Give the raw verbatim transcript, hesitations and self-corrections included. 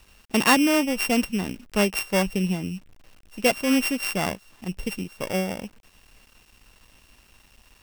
An admirable sentiment breaks forth in him, forgetfulness of self and pity for all.